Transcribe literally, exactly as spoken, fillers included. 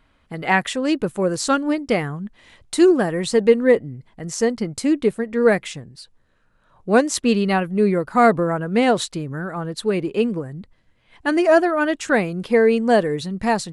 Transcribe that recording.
And actually, before the sun went down, two letters had been written and sent in two different directions. One speeding out of New York Harbor on a mail steamer on its way to England, and the other on a train carrying letters and passages.